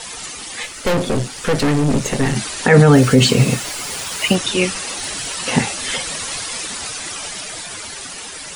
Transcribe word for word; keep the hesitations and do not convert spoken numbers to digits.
Thank you for joining me today. I really appreciate it. Thank you. Okay.